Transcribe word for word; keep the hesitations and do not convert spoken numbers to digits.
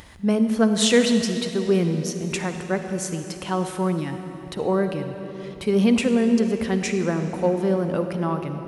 Men flung certainty to the winds and trekked recklessly to California, to Oregon, to the hinterland of the country round Colville and Okanagan,